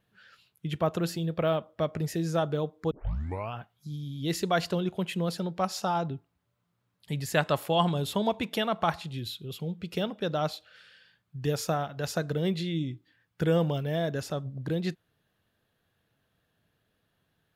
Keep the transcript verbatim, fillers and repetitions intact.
e de patrocínio para a Princesa Isabel. E esse bastão ele continua sendo passado. E, de certa forma, eu sou uma pequena parte disso. Eu sou um pequeno pedaço dessa, dessa grande trama, né? Dessa grande